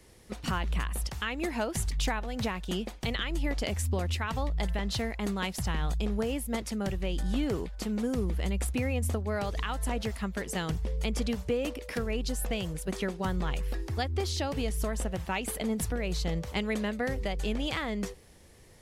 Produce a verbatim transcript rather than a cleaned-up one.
podcast. I'm your host, Traveling Jackie, and I'm here to explore travel, adventure, and lifestyle in ways meant to motivate you to move and experience the world outside your comfort zone and to do big, courageous things with your one life. Let this show be a source of advice and inspiration, and remember that in the end,